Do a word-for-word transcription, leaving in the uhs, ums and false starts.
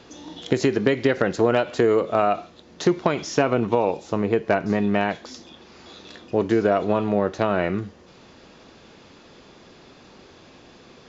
You can see the big difference. It went up to uh, two point seven volts. Let me hit that min max. We'll do that one more time.